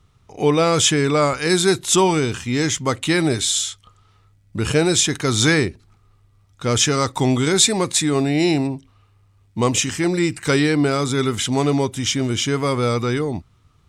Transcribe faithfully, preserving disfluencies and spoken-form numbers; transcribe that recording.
עולה השאלה, איזה צורך יש בכנס, בכנס שכזה, כאשר הקונגרסים הציוניים ממשיכים להתקיים מאז אלף שמונה מאות תשעים ושבע ועד היום?